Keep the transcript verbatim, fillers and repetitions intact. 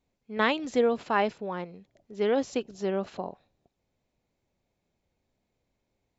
nine zero five one zero six zero four